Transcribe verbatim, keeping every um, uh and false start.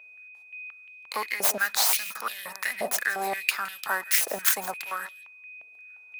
It is much simpler than its earlier counterparts in Singapore.